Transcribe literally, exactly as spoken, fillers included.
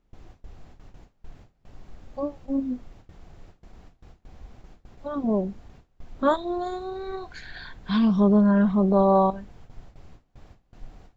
うんうん。うん。ああ、なるほどなるほど。